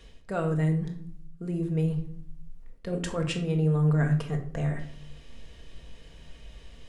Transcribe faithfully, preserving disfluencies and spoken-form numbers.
Go then, leave me. Don't torture me any longer, I can't bear it.